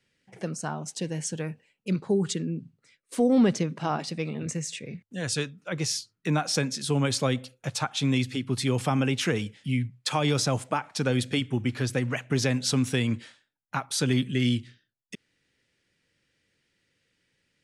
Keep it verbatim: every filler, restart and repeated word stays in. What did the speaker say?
themselves to this sort of important formative part of England's history. Yeah, so I guess in that sense, it's almost like attaching these people to your family tree. You tie yourself back to those people because they represent something absolutely